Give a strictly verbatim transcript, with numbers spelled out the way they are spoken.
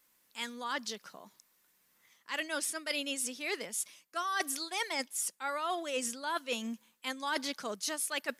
and logical. I don't know, somebody needs to hear this. God's limits are always loving and logical, just like a